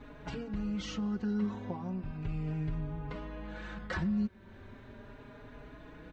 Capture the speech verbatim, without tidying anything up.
听你说的谎言，看你